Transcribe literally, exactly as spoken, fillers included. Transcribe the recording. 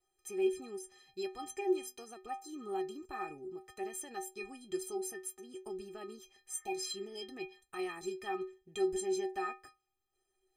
Wave News. Japonské město zaplatí mladým párům, které se nastěhují do sousedství obývaných staršími lidmi. A já říkám, dobře, že tak.